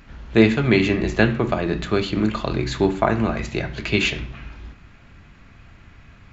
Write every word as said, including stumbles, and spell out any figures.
The information is then provided to our human colleagues who will finalize the application.